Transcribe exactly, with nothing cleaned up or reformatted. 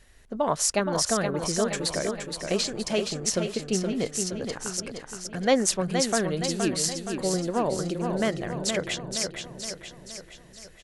The boss scanned the sky with his ultrascope, patiently taking some fifteen minutes to the task, and then swung his phone into use, calling the roll and giving the men their instructions.